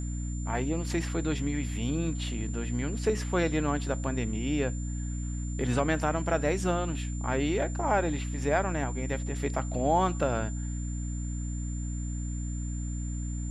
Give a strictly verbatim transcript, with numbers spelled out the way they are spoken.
Aí eu não sei se foi dois mil e vinte, dois mil, não sei se foi ali no antes da pandemia. Eles aumentaram para dez anos. Aí é claro, eles fizeram, né? Alguém deve ter feito a conta.